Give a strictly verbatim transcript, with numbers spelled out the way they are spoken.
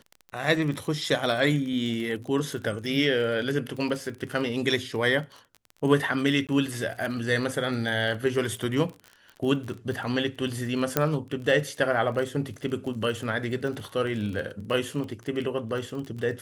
عادي بتخشي على اي كورس تاخديه، آه، لازم تكون بس بتفهمي انجليش شويه، وبتحملي تولز زي مثلا فيجوال ستوديو كود. بتحملي التولز دي مثلا وبتبداي تشتغل على بايثون، تكتبي كود بايثون عادي جدا، تختاري البايثون وتكتبي لغه بايثون وتبداي